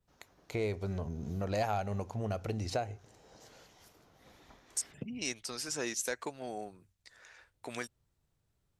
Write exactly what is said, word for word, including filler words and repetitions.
que pues, no, no le dejaban a uno como un aprendizaje. Y entonces ahí está como, como el